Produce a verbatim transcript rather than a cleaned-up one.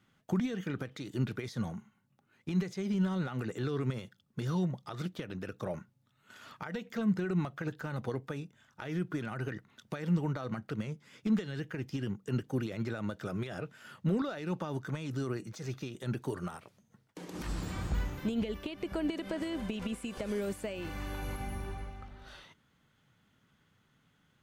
குடியேறிகள் பற்றி இன்று பேசினோம். இந்த செய்தியினால் நாங்கள் எல்லோருமே மிகவும் அதிர்ச்சி அடைந்திருக்கிறோம். அடைக்கலம் தேடும் மக்களுக்கான பொறுப்பை ஐரோப்பிய நாடுகள் பகிர்ந்து கொண்டால் மட்டுமே இந்த நெருக்கடி தீரும் என்று கூறிய அஞ்சலா மெர்க்கல் அம்மையார் முழு ஐரோப்பாவுக்குமே இது ஒரு எச்சரிக்கை என்று கூறினார். நீங்கள் கேட்டுக்கொண்டிருப்பது பிபிசி தமிழோசை.